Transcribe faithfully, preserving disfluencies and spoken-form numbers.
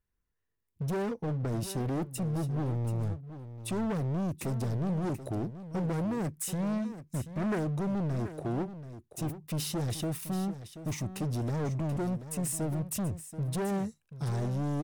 jẹ́ ọgbà ìṣeré tí gbogbo ènìyàn tí ó wà ní Ìkẹjà nílùú Èkó. Ọgbà náà tí ìpínlẹ̀ gómìnà Èkó ti fi ṣe àṣẹ fún oṣù kejìlá ọdún twenty seventeen jẹ́ ààyè